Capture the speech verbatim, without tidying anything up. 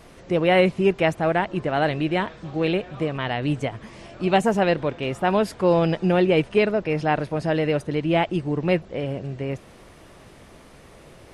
Te voy a decir que hasta ahora, y te va a dar envidia, huele de maravilla. Y vas a saber por qué. Estamos con Noelia Izquierdo, que es la responsable de hostelería y gourmet eh, de